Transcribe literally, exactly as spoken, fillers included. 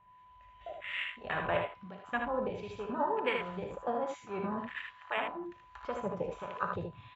Yeah, but but somehow the system, no, that's that's us, you know. But just have to accept. Okay.